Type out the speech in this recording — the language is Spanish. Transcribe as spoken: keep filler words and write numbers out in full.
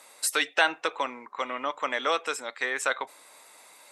estoy tanto con, con uno con el otro, sino que saco